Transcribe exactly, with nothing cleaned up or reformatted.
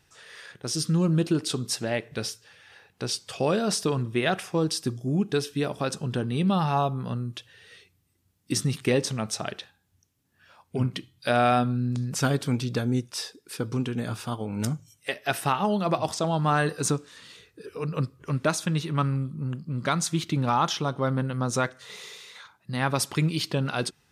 Das ist nur ein Mittel zum Zweck. Das, das teuerste und wertvollste Gut, das wir auch als Unternehmer haben, und ist nicht Geld, sondern Zeit. Und ähm, Zeit und die damit verbundene Erfahrung, ne? Erfahrung, aber auch, sagen wir mal, also und und und das finde ich immer einen, einen ganz wichtigen Ratschlag, weil man immer sagt, naja, was bringe ich denn als